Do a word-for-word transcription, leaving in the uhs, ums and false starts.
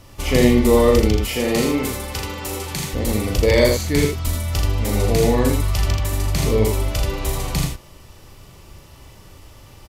chain guard and the chain, and the basket and the horn. So